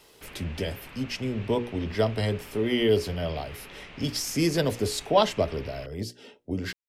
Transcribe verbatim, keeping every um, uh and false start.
to death. Each new book will jump ahead three years in her life. Each season of the Squashbuckler Diaries will